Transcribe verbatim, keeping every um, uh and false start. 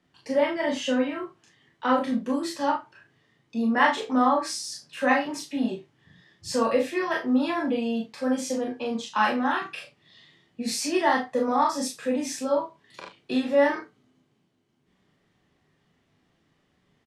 Today I'm going to show you how to boost up the Magic Mouse tracking speed. So if you're like me on the twenty-seven inch iMac, you see that the mouse is pretty slow even